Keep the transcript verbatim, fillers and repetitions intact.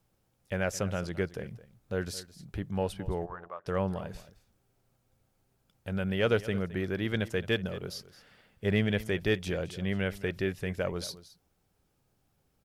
And that's sometimes a good thing. They're just people, most people are worried about their own life. And then the other thing would be that even if they did notice, and even if they did judge, and even if they did think that was